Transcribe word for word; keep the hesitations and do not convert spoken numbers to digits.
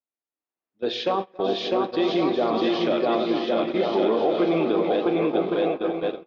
The shop was taking down the shutters. People were opening the opening the window.